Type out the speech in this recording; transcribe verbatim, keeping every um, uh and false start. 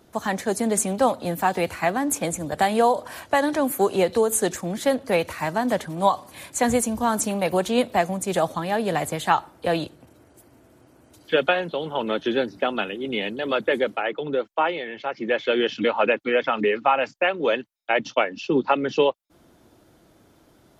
阿富汗撤军的行动引发对台湾前景的担忧，拜登政府也多次重申对台湾的承诺。详细情况，请美国之音白宫记者黄耀义来介绍。耀义，这拜登总统呢执政即将满了一年，那么这个白宫的发言人沙奇在十二月十六号在推特上连发了三文来阐述，他们说